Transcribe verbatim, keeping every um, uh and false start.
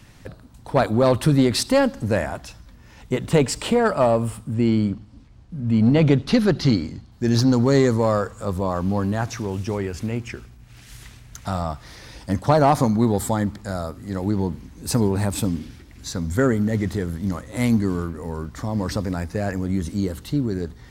quite well, to the extent that it takes care of the, the negativity that is in the way of our, of our more natural, joyous nature. Uh, and quite often we will find, uh, you know, we will, somebody will have some, some very negative, you know, anger or, or trauma or something like that, and we'll use E F T with it.